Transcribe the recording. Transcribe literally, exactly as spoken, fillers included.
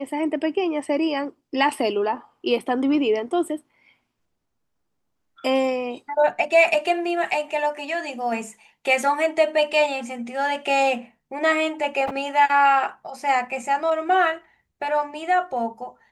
esa gente pequeña serían las células y están divididas. Entonces, eh, Pero Es que, es que, en mi- es que lo que yo digo es que son gente pequeña en el sentido de que una gente que mida, o sea, que sea normal, pero mida poco,